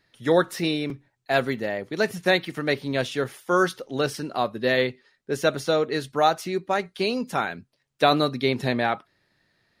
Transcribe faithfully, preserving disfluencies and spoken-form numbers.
your team every day. We'd like to thank you for making us your first listen of the day. This episode is brought to you by Game Time. Download the Game Time app